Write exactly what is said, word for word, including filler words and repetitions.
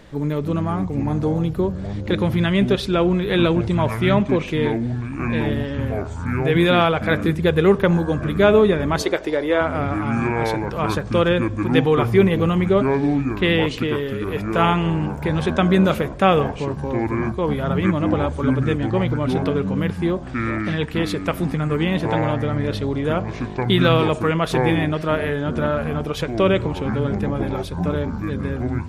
Comunidad autónoma como mando único, que el confinamiento es la, un, es la última opción porque eh, debido a las características del Lorca es muy complicado y además se castigaría a, a, sector, a sectores de población y económicos que, que están que no se están viendo afectados por, por, por el COVID ahora mismo, ¿no? por, la, por la pandemia COVID, como el sector del comercio, en el que se está funcionando bien, se están guardando las medidas de seguridad y lo, los problemas se tienen en, otra, en, otra, en otros sectores, como sobre todo en el tema de los sectores de, de